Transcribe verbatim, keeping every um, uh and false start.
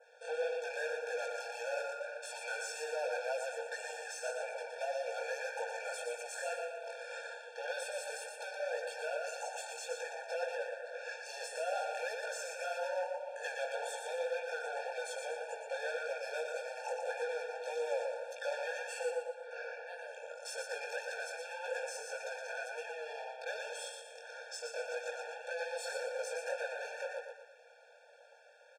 Pueden tener la actividad financiera además de lo que está contemplado en la ley de coordinación fiscal. Por eso este es un tema de equidad y justicia tributaria y está representado en aproximadamente, como mencionó mi compañera candidata, mi compañera diputada Carmen Russo, setenta y tres mil pesos, setenta y tres mil pesos que representan el veinte por ciento.